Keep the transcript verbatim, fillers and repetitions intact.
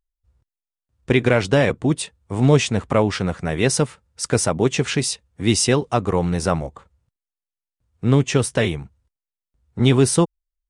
Преграждая путь, в мощных проушинах навесов, скособочившись, висел огромный замок. «Ну чё стоим? Невысокий